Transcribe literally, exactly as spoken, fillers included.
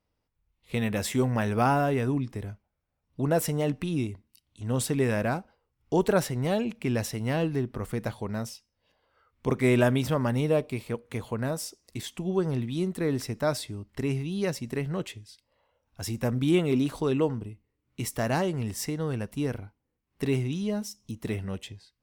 Generación malvada y adúltera, una señal pide, y no se le dará otra señal que la señal del profeta Jonás. Porque de la misma manera que, que Jonás estuvo en el vientre del cetáceo tres días y tres noches, así también el Hijo del Hombre estará en el seno de la tierra tres días y tres noches.